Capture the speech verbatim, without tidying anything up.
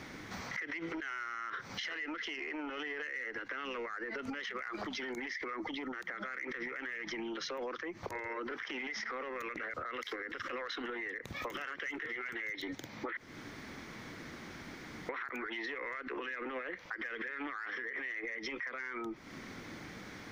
kadibna shalay markii in noola yara ee dadana la wacday dad meesha waxaan ku jirin liiska baan ku jirnaa qaar interview ana ajin la soo qortay oo dadkii liiska hore la dhahay la soo dadka loo cusub loo yeeray oo qaar hata interview ana ajin waxa muujisay oo aad u leeyabno way cadaalad noocaas inay hagaajin karaan